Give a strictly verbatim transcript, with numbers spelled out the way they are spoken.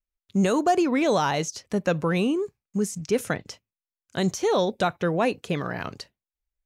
Nobody realized that the brain was different until Doctor White came around.